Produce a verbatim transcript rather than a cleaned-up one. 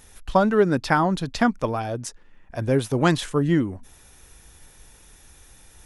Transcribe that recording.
Plunder in the town to tempt the lads, and there's the wench for you.